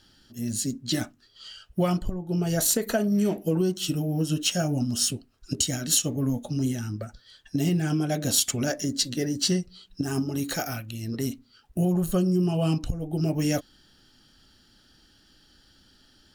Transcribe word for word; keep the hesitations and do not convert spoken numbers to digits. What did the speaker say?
ezijja. Wampologoma yaseka nnyo olw'ekirowoozo kya Wamusu nti alisobola okumuyamba, naye n'amala gasitula ekigere kye n'amuleka agende. Oluvannyuma Wampologoma bwe